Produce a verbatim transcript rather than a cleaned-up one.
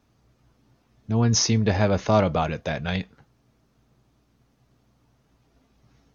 No one seemed to have a thought about it that night.